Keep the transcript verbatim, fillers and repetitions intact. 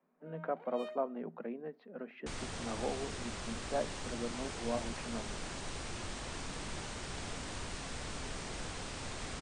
Православний українець розчистив синагогу від сміття і привернув увагу чиновників.